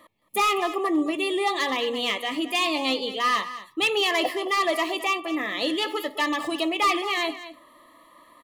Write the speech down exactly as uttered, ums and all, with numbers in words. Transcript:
แจ้งแล้วก็มันไม่ได้เรื่องอะไรเนี่ยจะให้แจ้งยังไงอีกล่ะไม่มีอะไรคืบหน้าเลยจะให้แจ้งไปไหนเรียกผู้จัดการมาคุยกันไม่ได้หรือไง